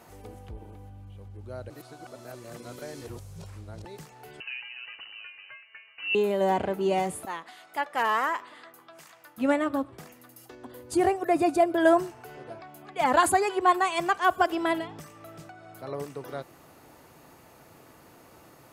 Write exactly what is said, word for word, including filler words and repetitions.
kultur sok juga ada itu penelitian Reni nanti luar biasa. Kakak, gimana Bob? Cireng udah jajan belum? Udah. Udah, rasanya gimana? Enak apa gimana? Kalau untuk ras